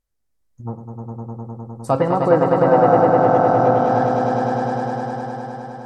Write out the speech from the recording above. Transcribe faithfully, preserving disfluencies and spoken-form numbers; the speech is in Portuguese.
Só tem uma coisa pra